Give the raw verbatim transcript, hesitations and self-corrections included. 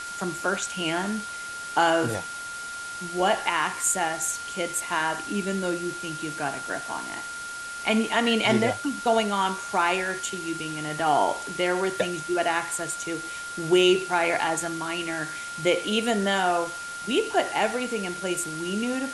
from firsthand of yeah. what access kids have, even though you think you've got a grip on it. And I mean, and yeah. this was going on prior to you being an adult. There were things yeah. you had access to way prior as a minor that even though we put everything in place we knew to